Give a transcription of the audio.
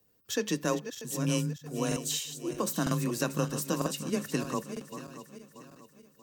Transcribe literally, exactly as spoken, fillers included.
Przeczytał „Zmień płeć” i postanowił zaprotestować jak tylko